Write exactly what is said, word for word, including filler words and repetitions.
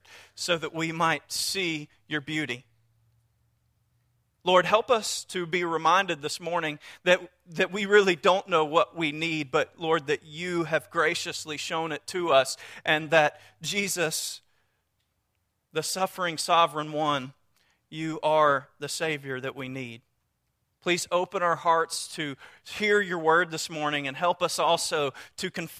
so that we might see your beauty. Lord, help us to be reminded this morning that, that we really don't know what we need, but Lord, that you have graciously shown it to us, and that Jesus, the suffering sovereign one, you are the Savior that we need. Please open our hearts to hear your word this morning, and help us also to confess